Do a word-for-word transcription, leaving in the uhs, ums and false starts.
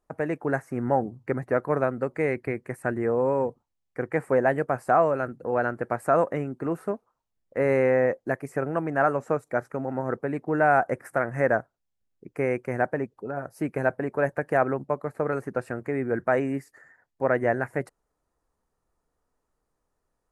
La película Simón, que me estoy acordando que, que, que salió, creo que fue el año pasado o el, an- o el antepasado, e incluso eh, la quisieron nominar a los Oscars como mejor película extranjera, que, que es la película, sí, que es la película esta que habla un poco sobre la situación que vivió el país por allá en la fecha